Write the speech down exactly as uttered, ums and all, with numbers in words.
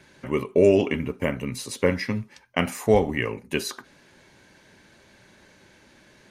with all-independent suspension and four-wheel disc.